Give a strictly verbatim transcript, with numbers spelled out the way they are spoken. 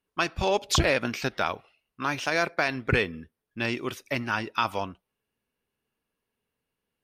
Mae pob tref yn Llydaw, naill ai ar ben bryn neu wrth enau afon.